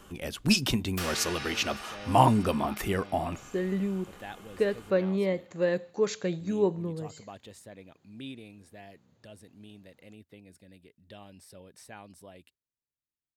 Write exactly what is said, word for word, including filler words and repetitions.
as we continue our celebration of Manga Month here on Salute. Как понять, твоя кошка ёбнулась? Talk about just setting up meetings. That doesn't mean that anything is going to get done. So it sounds like